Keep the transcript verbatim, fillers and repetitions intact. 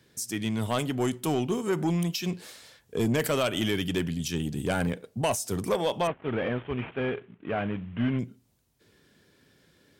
istediğinin hangi boyutta olduğu ve bunun için e, ne kadar ileri gidebileceğiydi. Yani bastırdılar, bastırdı. En son işte yani dün